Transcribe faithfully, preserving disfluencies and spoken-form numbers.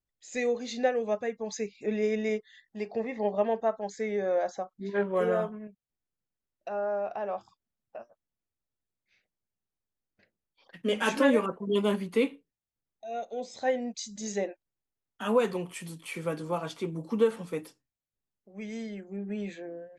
C'est original, on va pas y penser. Les, les, les convives vont vraiment pas penser euh, à ça. Ouais, Et voilà. euh, euh, alors, euh, Mais tu attends, il y m'avais... aura combien d'invités? euh, on sera une petite dizaine. Ah ouais, donc tu, tu vas devoir acheter beaucoup d'œufs en fait. Oui, oui, oui,